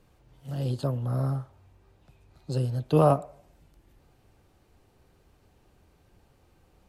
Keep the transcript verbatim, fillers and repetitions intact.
Ngay trong mà dây nó tua